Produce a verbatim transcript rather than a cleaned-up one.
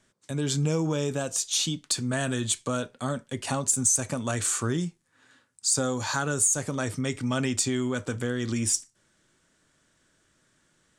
And there's no way that's cheap to manage, but aren't accounts in Second Life free? So how does Second Life make money to, at the very least,